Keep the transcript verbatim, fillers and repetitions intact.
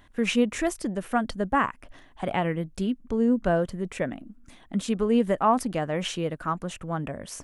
for she had twisted the front to the back, had added a deep blue bow to the trimming, and she believed that altogether she had accomplished wonders.